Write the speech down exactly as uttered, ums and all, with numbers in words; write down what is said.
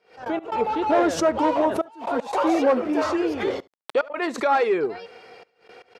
Counter-Strike Global Offensive for Steam on P C. Yo, it is Caillou.